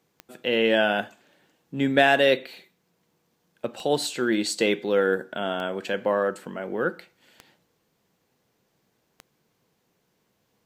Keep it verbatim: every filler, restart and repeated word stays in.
a uh, pneumatic upholstery stapler, uh, which I borrowed from my work.